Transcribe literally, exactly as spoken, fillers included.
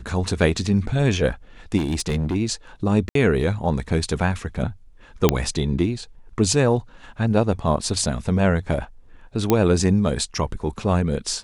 cultivated in Persia, the East Indies, Liberia on the coast of Africa, the West Indies, Brazil, and other parts of South America, as well as in most tropical climates.